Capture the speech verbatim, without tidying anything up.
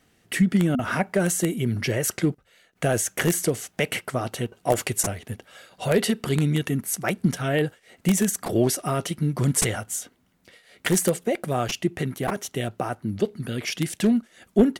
Tübinger Hackgasse im Jazzclub das Christoph Beck Quartett aufgezeichnet. Heute bringen wir den zweiten Teil dieses großartigen Konzerts. Christoph Beck war Stipendiat der Baden-Württemberg Stiftung und